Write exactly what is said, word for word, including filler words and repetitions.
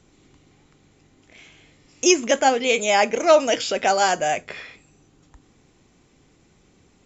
Изготовление огромных шоколадок.